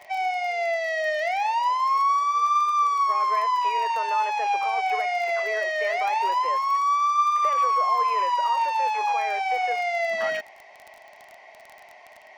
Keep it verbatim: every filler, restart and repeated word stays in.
Progress. Units on non-essential calls directed to clear and stand by to assist. Central to all units. Officers require assistance. Roger.